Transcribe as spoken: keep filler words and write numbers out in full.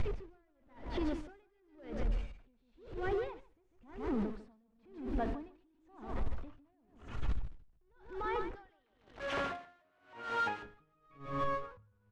Pretty worried about she's a solid and word. Why yes, Candle looks solid too, but when it heats up, it melts. Not my dolly.